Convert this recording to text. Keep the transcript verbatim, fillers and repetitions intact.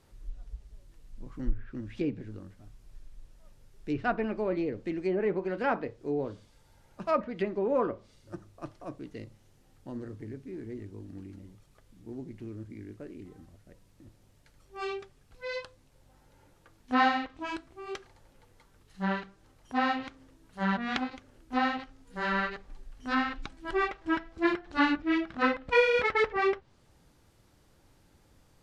Sono, sono sempre su Don Sa. Per sapere il cavaliere, per che il re che lo trappe, o vuole. Ah, più tempo vuolo. Ah, più tempo. Ma mi rompe le più, vedi con un mulino. Come che tu non figli le cadiglie, ma sai.